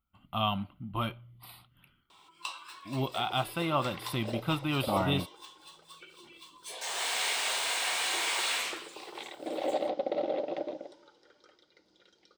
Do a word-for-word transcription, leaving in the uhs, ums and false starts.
Um, but well, I, I say all that to say because there's Sorry. this.